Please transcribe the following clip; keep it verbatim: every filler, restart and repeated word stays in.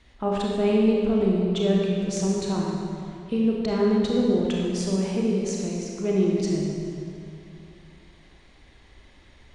After vainly pulling and jerking for some time, he looked down into the water and saw a hideous face grinning at him.